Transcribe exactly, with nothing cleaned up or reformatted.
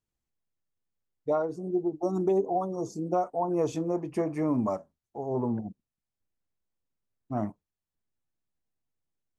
Ya şimdi benim bir on yaşında on yaşında bir çocuğum var. Oğlum var. Ha.